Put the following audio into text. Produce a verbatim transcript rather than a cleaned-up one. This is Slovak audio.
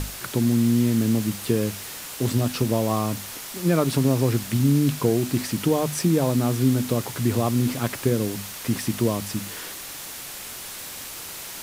k tomu nie menovite označovala, nerad by som to nazval, že vinníkov tých situácií, ale nazvime to ako keby hlavných aktérov tých situácií.